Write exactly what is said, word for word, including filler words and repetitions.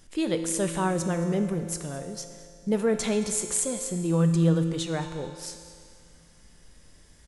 Felix, so far as my remembrance goes, never attained to success in the ordeal of bitter apples.